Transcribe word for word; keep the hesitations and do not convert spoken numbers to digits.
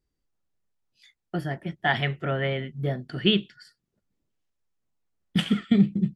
O sea que estás en pro de, de antojitos.